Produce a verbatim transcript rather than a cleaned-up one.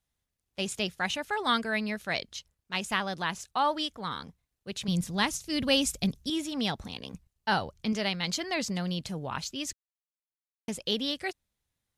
They stay fresher for longer in your fridge. My salad lasts all week long, which means less food waste and easy meal planning. Oh, and did I mention there's no need to wash these? Because eighty acres